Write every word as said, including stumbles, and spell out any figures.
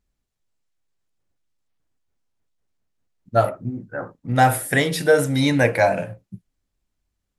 Na, na frente das minas, cara.